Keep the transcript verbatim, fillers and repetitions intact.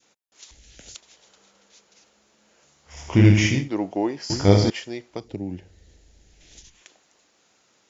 включи другой сказочный патруль